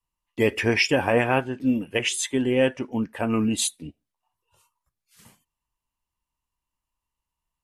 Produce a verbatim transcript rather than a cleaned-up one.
Der Töchter heirateten Rechtsgelehrte und Kanonisten.